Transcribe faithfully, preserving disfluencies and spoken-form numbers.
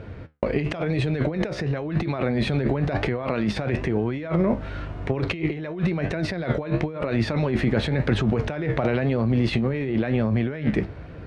Esta rendición de cuentas es la última rendición de cuentas que va a realizar este gobierno, porque es la última instancia en la cual puede realizar modificaciones presupuestales para el año dos mil diecinueve y el año dos mil veinte.